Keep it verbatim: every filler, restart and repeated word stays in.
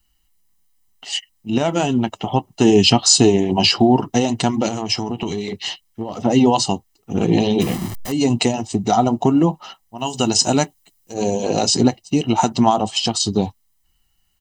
اللعبة إنك تحط شخص مشهور أيا كان بقى شهرته إيه، في أي وسط، آه، أيا كان في العالم كله، وأنا أفضل أسألك آه، أسئلة كتير لحد ما أعرف الشخص ده.